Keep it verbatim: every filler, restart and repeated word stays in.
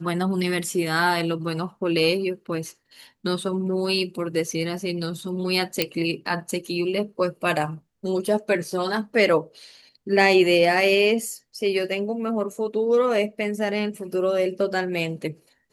buenas universidades, los buenos colegios, pues no son muy, por decir así, no son muy asequi- asequibles pues para muchas personas, pero la idea es, si yo tengo un mejor futuro, es pensar en el futuro de él totalmente.